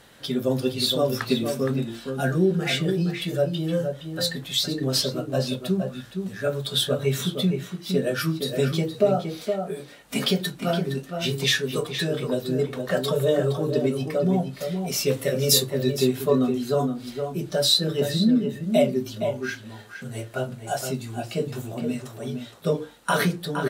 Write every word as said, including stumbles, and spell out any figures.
Qui le vendredi soir au téléphone, allô ma chérie, tu vas bien? Parce que tu sais, moi ça va pas du tout. Déjà votre soirée est foutue. Si elle ajoute, t'inquiète pas, t'inquiète pas, j'étais chez le docteur, il m'a donné pour quatre-vingts euros de médicaments. Et si elle termine ce coup de téléphone en disant, et ta sœur est venue, elle le dimanche. Je n'avais pas assez du week-end pour vous remettre, voyez. Donc arrêtons.